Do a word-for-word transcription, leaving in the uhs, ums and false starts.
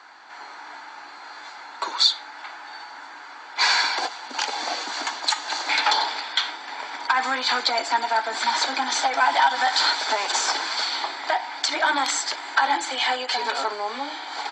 Of course. I've already told Jay it's none of our business. We're going to stay right out of it. Thanks. But to be honest, I don't see how you can... Keep it from normal?